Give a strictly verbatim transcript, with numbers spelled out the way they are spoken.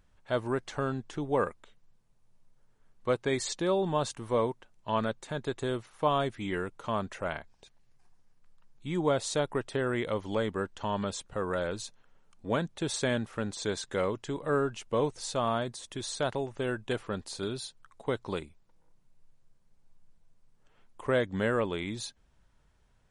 have returned to work, but they still must vote on a tentative five-year contract. U S Secretary of Labor Thomas Perez went to San Francisco to urge both sides to settle their differences quickly. Craig Mariles,